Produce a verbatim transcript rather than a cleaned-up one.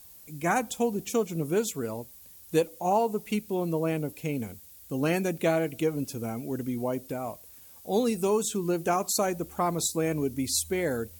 God told the children of Israel that all the people in the land of Canaan, the land that God had given to them, were to be wiped out. Only those who lived outside the promised land would be spared,